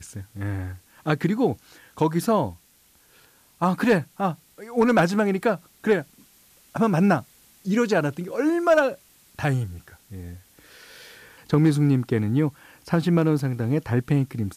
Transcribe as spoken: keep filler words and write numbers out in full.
있어요. 예. 아 그리고 거기서 아 그래 아 오늘 마지막이니까 그래 한번 만나 이러지 않았던 게 얼마나 다행입니까. 예. 정민숙님께는요 삼십만 원 상당의 달팽이 크림